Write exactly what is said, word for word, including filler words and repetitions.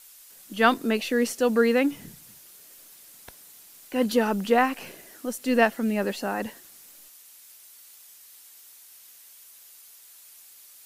Jump, make sure he's still breathing. Good job, Jack. Let's do that from the other side.